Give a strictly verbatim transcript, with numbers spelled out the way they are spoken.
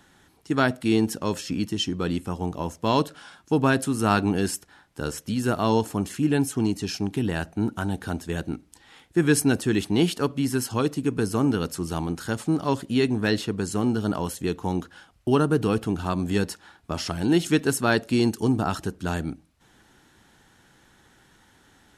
die weitgehend auf schiitische Überlieferung aufbaut, wobei zu sagen ist, dass diese auch von vielen sunnitischen Gelehrten anerkannt werden. Wir wissen natürlich nicht, ob dieses heutige besondere Zusammentreffen auch irgendwelche besonderen Auswirkung oder Bedeutung haben wird. Wahrscheinlich wird es weitgehend unbeachtet bleiben.